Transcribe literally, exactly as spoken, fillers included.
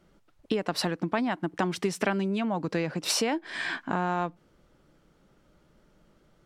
И это абсолютно понятно, потому что из страны не могут уехать все.